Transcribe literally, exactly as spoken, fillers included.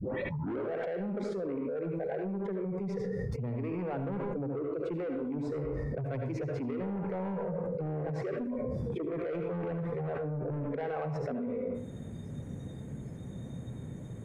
Para la inversión y poder instalar industria alimenticia que agregue valor como producto chileno y use las franquicias chilenas en el mercado eh, asiático, yo creo que ahí podríamos generar un, un gran avance también.